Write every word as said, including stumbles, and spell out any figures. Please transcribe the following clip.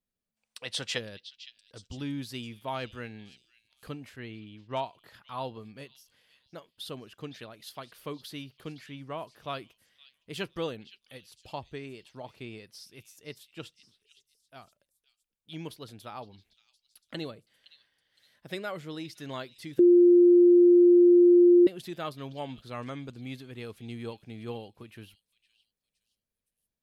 it's such a a bluesy, vibrant country rock album. It's not so much country, like it's like folksy country rock. Like it's just brilliant. It's poppy, it's rocky, it's it's it's just uh, you must listen to that album. Anyway, I think that was released in like two thousand. I think it was two thousand one because I remember the music video for New York, New York, which was